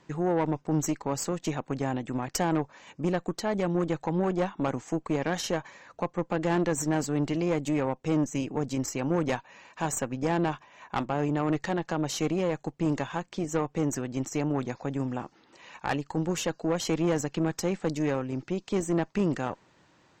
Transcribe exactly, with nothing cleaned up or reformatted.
huo wa mapumziko wa Sochi hapo jana Jumatano, bila kutaja moja kwa moja marufuku ya Russia kwa propaganda zinazoendelea juu ya wapenzi wa jinsia moja, hasa vijana, ambayo inaonekana kama sheria ya kupinga haki za wapenzi wa jinsia moja kwa jumla. Alikumbusha kuwa sheria za kimataifa juu ya Olimpiki zinapinga